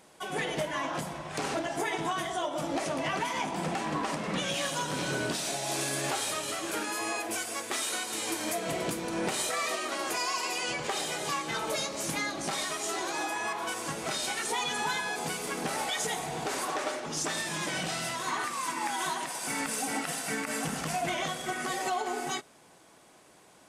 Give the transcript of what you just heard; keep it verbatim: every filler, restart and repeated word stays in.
Pretty tonight, but the pretty part is over. So now ready? Here you go. Can I say this one? Listen. Never